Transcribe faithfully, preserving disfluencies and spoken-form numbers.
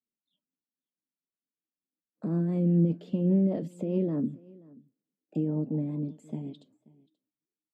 "I'm the king of Salem," the old man had said.